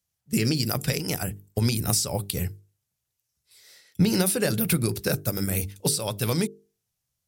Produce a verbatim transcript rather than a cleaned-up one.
Det är mina pengar och mina saker. Mina föräldrar tog upp detta med mig och sa att det var mycket